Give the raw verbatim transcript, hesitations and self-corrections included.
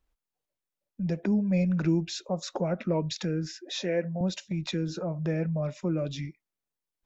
The two main groups of squat lobsters share most features of their morphology.